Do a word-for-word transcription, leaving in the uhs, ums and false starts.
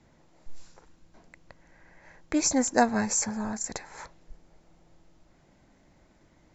песня сдавайся лазарев